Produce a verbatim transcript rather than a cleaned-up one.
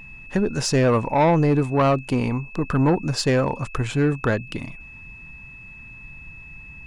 prohibit the sale of all native wild game, but promote the sale of preserve bred game.